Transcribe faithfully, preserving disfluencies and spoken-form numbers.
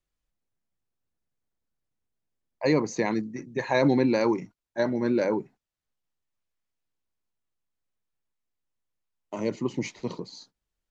ايوه بس يعني دي, دي حياه ممله قوي، حياه ممله قوي. هي الفلوس مش هتخلص.